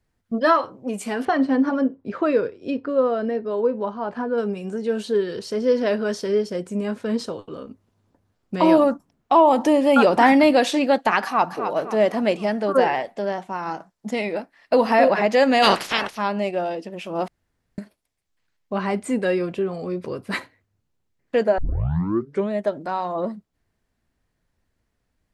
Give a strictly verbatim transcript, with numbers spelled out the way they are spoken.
你知道以前饭圈他们会有一个那个微博号，它的名字就是谁谁谁和谁谁谁今天分手了没有？哦哦，对对有，但是那个是一个打卡博，对，他每天都对在都在发这个，哎，我还我还对，真没有看他那个就是什么，我还记得有这种微博在。终于等到了。